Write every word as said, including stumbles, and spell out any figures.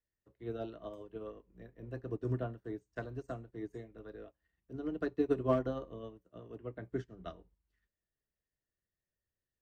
Work ചെയ്താൽ ഒരു എന്തൊക്കെ ബുദ്ധിമുട്ടാണ് ഫേസ് ചലഞ്ചസ് ആണ് ഫേസ് ചെയ്യേണ്ടി വരിക എന്നുള്ളതിനെ പറ്റിയൊക്കെ ഒരുപാട് ഒരുപാട് കൺഫ്യൂഷൻ ഉണ്ടാവും.